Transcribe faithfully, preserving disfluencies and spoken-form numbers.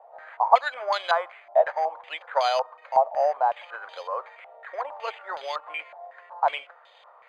one hundred and one night at-home sleep trial on all mattresses and pillows, twenty plus year warranty. I mean,